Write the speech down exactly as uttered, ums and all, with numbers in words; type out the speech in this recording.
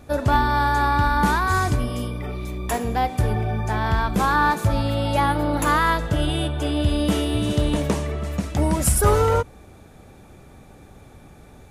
Berbagi tanda cinta kasih yang hakiki. Usung